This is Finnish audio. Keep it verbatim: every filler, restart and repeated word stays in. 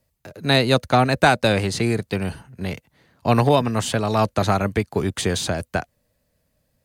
ne, jotka on etätöihin siirtynyt, niin on huomannut siellä Lauttasaaren pikkuyksiössä, että